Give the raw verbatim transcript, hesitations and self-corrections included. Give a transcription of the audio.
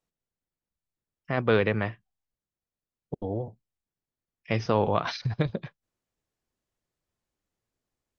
ห้าเบอร์ได้ไหมโอ้ไฮโซอ่ะ